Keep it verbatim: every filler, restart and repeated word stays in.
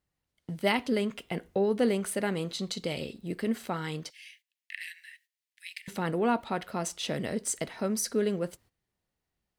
That link and all the links that I mentioned today, you can find um, you can find all our podcast show notes at homeschooling with